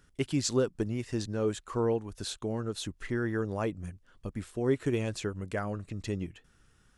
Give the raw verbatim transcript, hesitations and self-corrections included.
Icky's lip beneath his nose curled with the scorn of superior enlightenment, but before he could answer, McGowan continued.